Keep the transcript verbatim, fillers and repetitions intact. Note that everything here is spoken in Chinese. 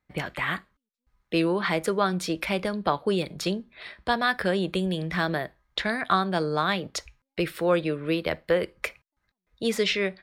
表达。比如孩子忘记开灯保护眼睛，爸妈可以叮咛他们 Turn on the light before you read a book， 意思是